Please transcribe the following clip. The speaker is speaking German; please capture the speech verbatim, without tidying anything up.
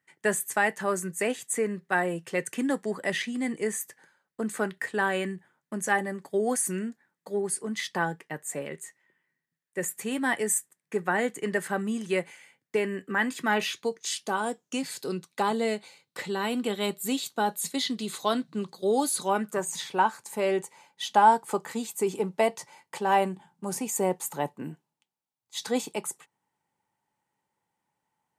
das zweitausendsechzehn bei Kletts Kinderbuch erschienen ist und von Klein und seinen Großen groß und stark erzählt. Das Thema ist Gewalt in der Familie, denn manchmal spuckt Stark Gift und Galle, Klein gerät sichtbar zwischen die Fronten, Groß räumt das Schlachtfeld, Stark verkriecht sich im Bett, Klein muss sich selbst retten. Strich